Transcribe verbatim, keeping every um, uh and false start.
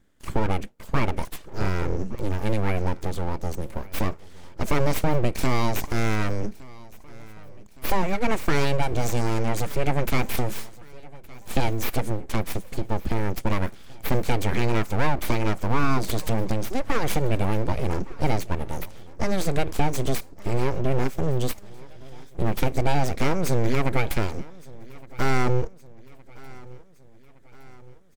quoted quite a bit. Um, you know, anywhere in Walt Disney, Walt Disney World. So I found this one because, um, so you're going to find at Disneyland, there's a few different types of kids, different types of people, parents, whatever. Some kids are hanging off the ropes, hanging off the walls, just doing things they probably shouldn't be doing, but, you know, it is what it is. Then there's the good kids who just hang out and do nothing and just, you know, take the day as it comes and have a great time. Um,